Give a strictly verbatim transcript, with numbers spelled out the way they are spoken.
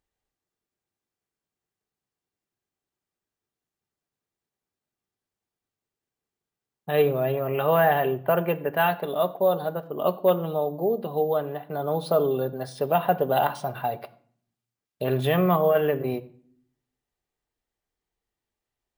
ايوه ايوه، اللي هو التارجت بتاعك الاقوى، الهدف الاقوى اللي موجود هو ان احنا نوصل ان السباحة تبقى احسن حاجة. الجيم هو اللي بي